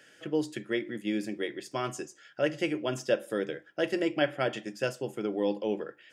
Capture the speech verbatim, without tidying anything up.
to great reviews and great responses. I like to take it one step further. I like to make my project accessible for the world over.